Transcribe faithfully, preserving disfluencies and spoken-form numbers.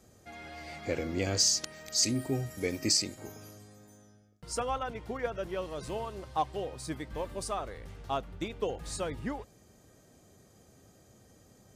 Jeremías five twenty-five. Sa ngalan ni Kuya Daniel Razon, ako si Victor Cosare at dito sa U